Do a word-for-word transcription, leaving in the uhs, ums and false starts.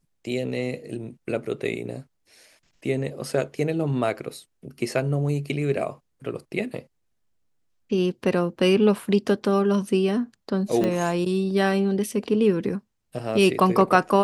tiene el- la proteína, tiene, o sea, tiene los macros, quizás no muy equilibrados, pero los tiene. Y, pero pedirlo frito todos los días, entonces Uf, ahí ya hay un desequilibrio. ajá, Y sí, con estoy de acuerdo. Coca-Cola